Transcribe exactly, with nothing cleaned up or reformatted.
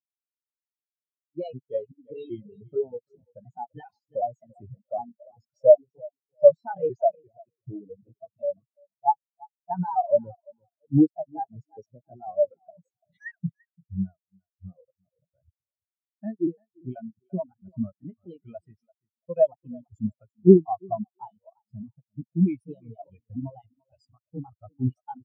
jenkeisiin kriisiin tuloksista, ne saa lähtöä sen siihen kantaan. Se on, se on sarisarja kuulumista teema. Ja tämä on, muistan näistä, koska tämä on overtaan. Kyllä Suomessa sanoisin, nyt oli kyllä siis todellakin semmoista kuumaa kamppailua, semmoista kumisieniä oli se molemmissa, kumartaa kumistaan